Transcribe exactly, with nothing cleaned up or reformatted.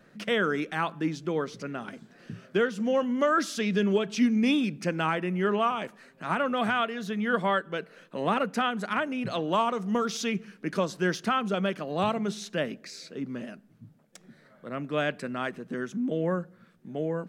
carry out these doors tonight. There's more mercy than what you need tonight in your life. Now, I don't know how it is in your heart, but a lot of times I need a lot of mercy because there's times I make a lot of mistakes. Amen. But I'm glad tonight that there's more, more